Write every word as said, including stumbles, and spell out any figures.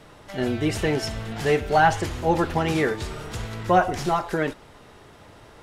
And these things, they've lasted over twenty years, but it's not current.